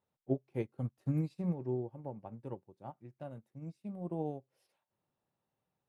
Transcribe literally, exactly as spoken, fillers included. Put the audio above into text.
오케이. 그럼 등심으로 한번 만들어 보자. 일단은 등심으로